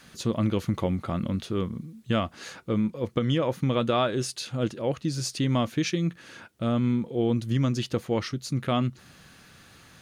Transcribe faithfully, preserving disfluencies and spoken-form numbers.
zu Angriffen kommen kann. Und äh, ja, ähm, auch bei mir auf dem Radar ist halt auch dieses Thema Phishing ähm, und wie man sich davor schützen kann.